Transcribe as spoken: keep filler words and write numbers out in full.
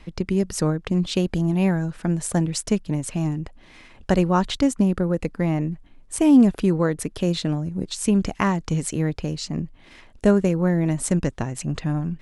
to be absorbed in shaping an arrow from the slender stick in his hand, but he watched his neighbor with a grin, saying a few words occasionally which seemed to add to his irritation, though they were in a sympathizing tone.